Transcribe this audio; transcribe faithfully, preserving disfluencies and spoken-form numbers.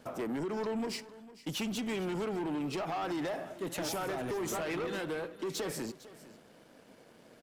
diye mühür vurulmuş. İkinci bir mühür vurulunca haliyle işaretli oy sayılır, geçersiz.